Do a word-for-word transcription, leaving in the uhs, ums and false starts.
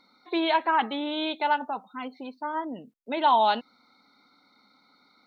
ปีอากาศดี กำลังแบบ High ซีซัน ไม่ร้อน